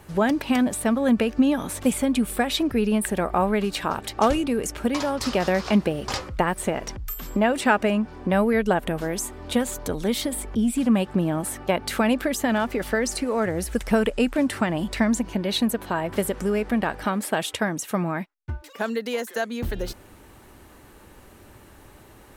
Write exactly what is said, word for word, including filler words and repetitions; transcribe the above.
One Pan Assemble and Bake meals. They send you fresh ingredients that are already chopped. All you do is put it all together and bake. That's it. No chopping, no weird leftovers, just delicious, easy-to-make meals. Get twenty percent off your first two orders with code apron twenty. Terms and conditions apply. Visit blue apron dot com slash terms for more. Come to D S W for the... Sh-